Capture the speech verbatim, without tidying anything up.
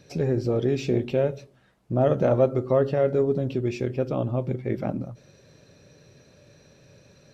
اصل هزاره شرکت مرا دعوت به کار کرده بودند که به شرکت آنها بپیوندم.